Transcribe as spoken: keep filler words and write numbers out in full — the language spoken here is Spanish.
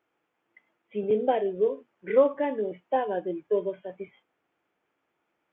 Sin embargo, Roca no estaba del todo satisfecho.